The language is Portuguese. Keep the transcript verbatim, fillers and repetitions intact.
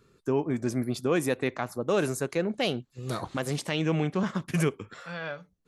em dois mil e vinte e dois ia ter carros voadores, não sei o que, não tem. Não. Mas a gente tá indo muito rápido. É.